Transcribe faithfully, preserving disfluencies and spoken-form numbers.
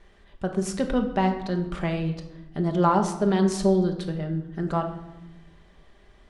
But the skipper begged and prayed, and at last the man sold it to him and got